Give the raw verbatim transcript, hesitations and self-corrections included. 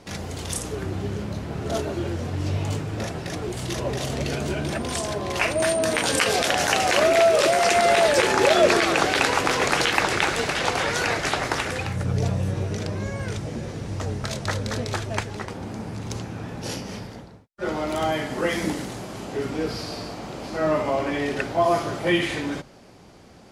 When I bring to this ceremony the qualification